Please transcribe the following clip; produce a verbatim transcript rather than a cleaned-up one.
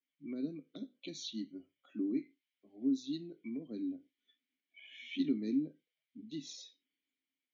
Madame Incassive, Chloé, Rosine Morel, Philomèle, dix.